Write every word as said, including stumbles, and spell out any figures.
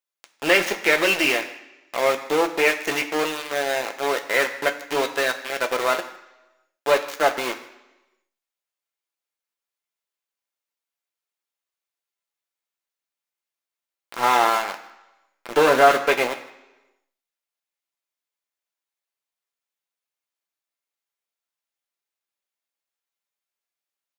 हमने इसे केबल दिया और दो पेयर सिलिकॉन वो एयर प्लग जो होते हैं अपने रबर वाले वो एक्स्ट्रा दिए। हाँ दो हजार रुपये के हैं।